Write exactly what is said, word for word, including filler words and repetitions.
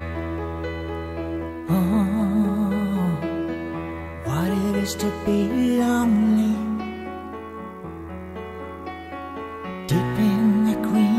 Oh, what it is to be lonely.